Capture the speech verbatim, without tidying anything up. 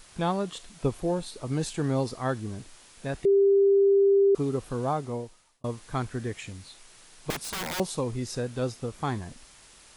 acknowledged the force of Mister Mill's argument that the include a farrago of contradictions. But so also, he said, does the finite.